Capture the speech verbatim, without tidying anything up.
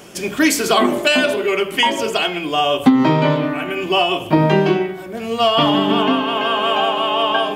It increases, our affairs will go to pieces. I'm in love, I'm in love, I'm in love.